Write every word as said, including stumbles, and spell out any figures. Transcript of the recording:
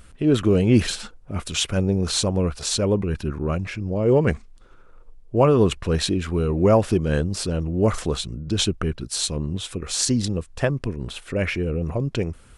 He was going east after spending the summer at a celebrated ranch in Wyoming, one of those places where wealthy men send worthless and dissipated sons for a season of temperance, fresh air and hunting,